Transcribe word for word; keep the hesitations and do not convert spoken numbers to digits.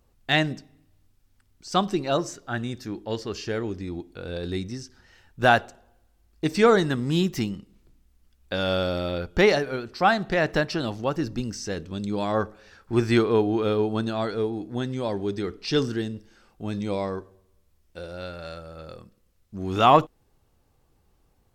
And something else I need to also share with you, uh, ladies, that if you're in a meeting, uh, pay uh, try and pay attention of what is being said when you are with your uh, uh, when you are uh, when you are with your children, when you are uh, without